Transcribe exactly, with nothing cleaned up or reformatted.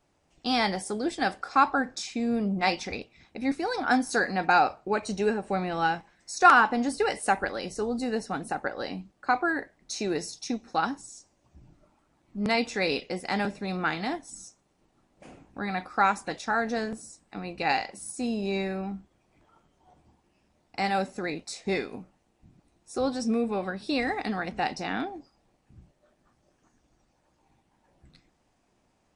and a solution of copper two nitrate. If you're feeling uncertain about what to do with a formula, stop and just do it separately. So we'll do this one separately. Copper two is two plus. Nitrate is N O three minus. We're going to cross the charges and we get C U N O three two. So we'll just move over here and write that down.